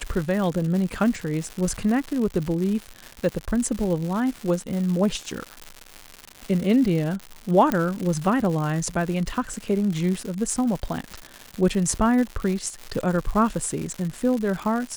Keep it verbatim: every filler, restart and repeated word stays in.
prevailed in many countries was connected with the belief that the principle of life was in moisture. In India, water was vitalized by the intoxicating juice of the soma plant, which inspired priests to utter prophecies and filled their hearts